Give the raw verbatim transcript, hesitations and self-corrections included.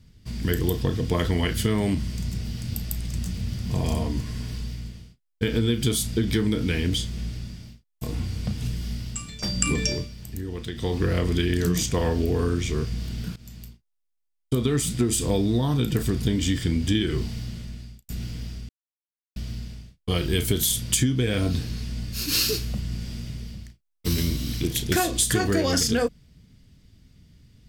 make it look like a black and white film. Um, and they've just they've given it names. Uh, what, what, you know, what they call Gravity or Star Wars, or so there's there's a lot of different things you can do. But if it's too bad, I mean, it's, it's Co- still very limited. No.